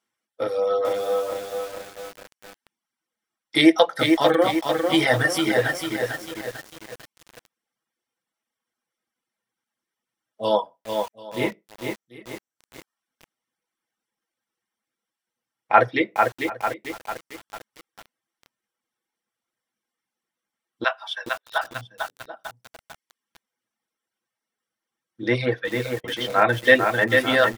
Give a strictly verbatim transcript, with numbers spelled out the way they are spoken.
آآ إيه أكتر قارة فيها ناس فيها آه، آه، ليه؟ ليه؟ ليه؟ عارف ليه؟ عارف ليه؟ عارف ليه؟ عارف ليه؟ عارف ليه؟ لأ، عشان لأ، لأ، لأ، لأ، لأ. ليه هي ليه هي مش عشان عالم تاني، العالم فيها